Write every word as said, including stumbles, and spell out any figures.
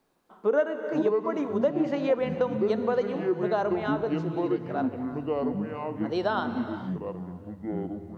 பிறருக்கு எப்படி உதவி செய்ய வேண்டும் என்பதையும் மிக அருமையாக சொல்லியிருக்கிறார்கள். அதைதான்